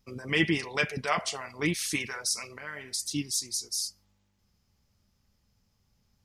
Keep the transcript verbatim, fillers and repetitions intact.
There may be Lepidopteran leaf feeders and various pterodecies.